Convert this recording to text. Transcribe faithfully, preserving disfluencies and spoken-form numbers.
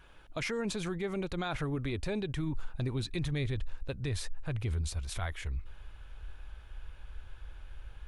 Assurances were given that the matter would be attended to, and it was intimated that this had given satisfaction.